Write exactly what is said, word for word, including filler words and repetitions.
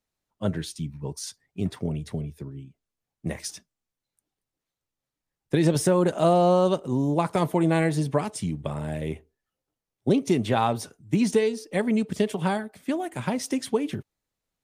under Steve Wilks in twenty twenty-three. Next. Today's episode of Locked On 49ers is brought to you by LinkedIn Jobs. These days, every new potential hire can feel like a high-stakes wager.